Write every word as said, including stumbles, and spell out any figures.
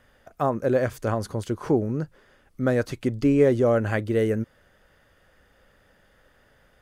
an- eller efterhandskonstruktion. Men jag tycker det gör den här grejen